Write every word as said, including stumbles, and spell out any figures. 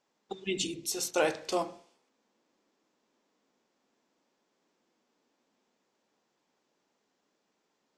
Amicizia, stretto.